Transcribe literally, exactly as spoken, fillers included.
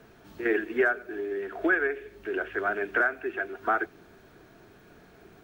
El día eh, jueves de la semana entrante, ya en los marcos